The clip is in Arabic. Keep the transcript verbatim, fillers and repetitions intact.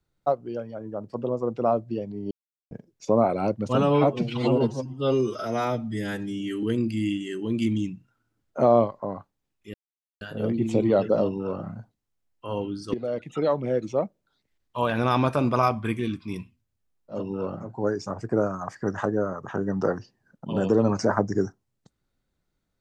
يعني يعني يعني تفضل مثلا تلعب يعني صانع العاب مثلا وانا حتى في وانا الخماسي. بفضل العب يعني وينجي وينجي مين. اه اه يعني يعني اكيد وينجي مين سريع بقى بيبقى. و اه يبقى بالظبط. اكيد سريع ومهاري صح؟ اه يعني انا عامه بلعب برجلي الاثنين. او أو كويس على فكره، على فكره دي حاجه دي حاجه جامده قوي. اه نادرا لما تلاقي حد كده.